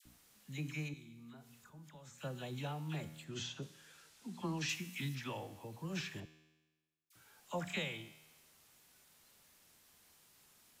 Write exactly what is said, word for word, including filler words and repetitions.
The Game, composta da Ian Matthews. Tu conosci il gioco, conosci? Ok.